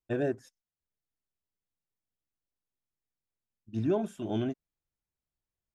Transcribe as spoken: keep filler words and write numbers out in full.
Evet. Biliyor musun onun